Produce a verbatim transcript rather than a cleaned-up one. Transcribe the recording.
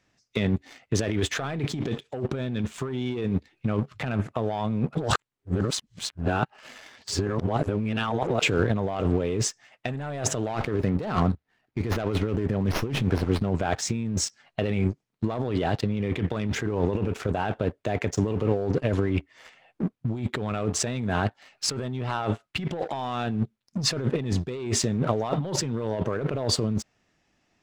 in is that he was trying to keep it open and free and, you know, kind of along that in a lot of ways. And now he has to lock everything down because that was really the only solution because there was no vaccines at any level yet. And, you know, you could blame Trudeau a little bit for that, but that gets a little bit old every week going out saying that. So then you have people on sort of in his base and a lot, mostly in rural Alberta, but also in